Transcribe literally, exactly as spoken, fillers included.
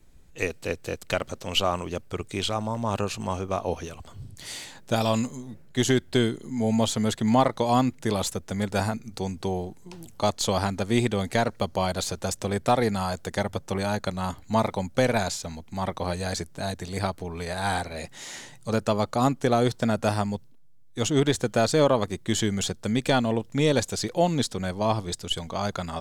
että et, et Kärpät on saanut ja pyrkii saamaan mahdollisimman hyvä ohjelma. Täällä on kysytty muun muassa myöskin Marko Anttilasta, että miltä hän tuntuu katsoa häntä vihdoin kärppäpaidassa. Tästä oli tarinaa, että Kärpät oli aikanaan Markon perässä, mutta Markohan jäi sitten äitin lihapullien ääreen. Otetaan vaikka Anttila yhtenä tähän, mutta jos yhdistetään seuraavakin kysymys, että mikä on ollut mielestäsi onnistuneen vahvistus, jonka aikana